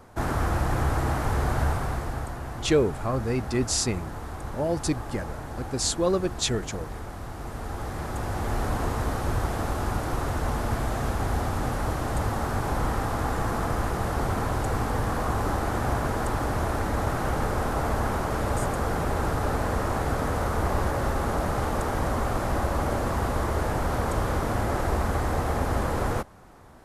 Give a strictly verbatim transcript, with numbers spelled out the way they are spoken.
Jove, how they did sing, all together, like the swell of a church organ.